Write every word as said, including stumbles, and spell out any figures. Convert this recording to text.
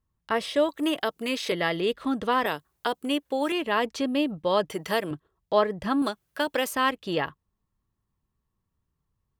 अशोक ने अपने शिलालेखों द्वारा अपने पूरे राज्य में बौद्ध धर्म और धम्म का प्रसार किया।